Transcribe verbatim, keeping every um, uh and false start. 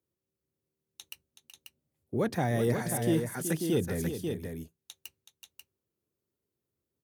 Wata ya yi haske a tsakiyar dare.